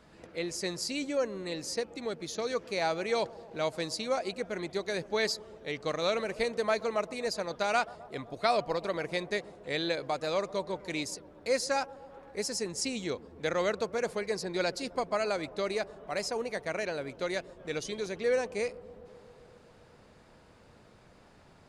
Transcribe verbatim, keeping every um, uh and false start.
El sencillo en el séptimo episodio que abrió la ofensiva y que permitió que después el corredor emergente Michael Martínez anotara, empujado por otro emergente, el bateador Coco Cris. Esa, ese sencillo de Roberto Pérez fue el que encendió la chispa para la victoria, para esa única carrera en la victoria de los Indios de Cleveland, que